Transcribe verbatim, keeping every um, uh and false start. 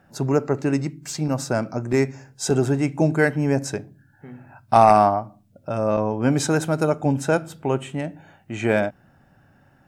co bude pro ty lidi přínosem a kdy se dozvědí konkrétní věci. Hmm. A uh, vymysleli jsme teda koncept společně, že